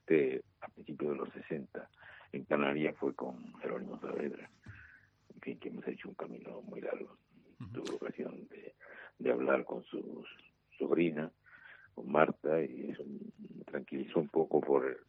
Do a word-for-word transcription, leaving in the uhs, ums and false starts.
este, a principios de los sesenta. En Canarias fue con Jerónimo Saavedra. En fin, que hemos hecho un camino muy largo. Uh-huh. Tuve ocasión de, de hablar con su sobrina, con Marta, y eso me tranquilizó un poco por